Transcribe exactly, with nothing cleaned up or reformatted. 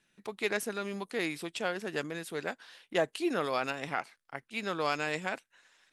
tipo quiere hacer lo mismo que hizo Chávez allá en Venezuela y aquí no lo van a dejar, aquí no lo van a dejar